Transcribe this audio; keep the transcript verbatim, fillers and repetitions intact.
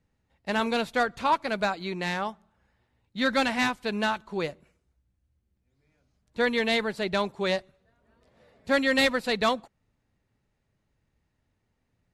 and I'm going to start talking about you now, you're going to have to not quit. Turn to your neighbor and say, don't quit. Turn to your neighbor and say, don't quit.